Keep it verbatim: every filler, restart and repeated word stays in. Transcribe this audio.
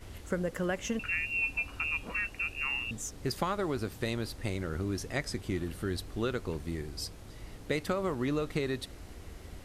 from the collection. His father was a famous painter who was executed for his political views. Beethoven relocated to